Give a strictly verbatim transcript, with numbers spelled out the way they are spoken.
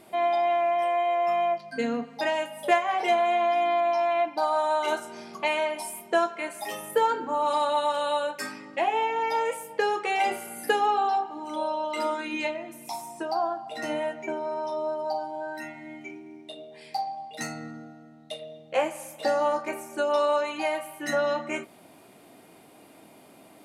Te ofreceremos esto que somos, esto que soy, eso te doy. Esto que soy es lo que